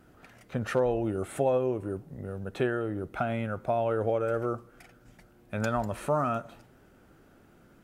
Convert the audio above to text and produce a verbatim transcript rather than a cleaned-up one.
control your flow of your, your material, your paint or poly or whatever. And then on the front,